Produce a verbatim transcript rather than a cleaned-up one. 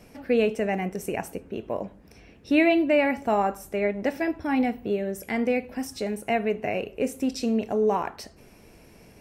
creative and enthusiastic people. Hearing their thoughts, their different point of views, and their questions every day is teaching me a lot.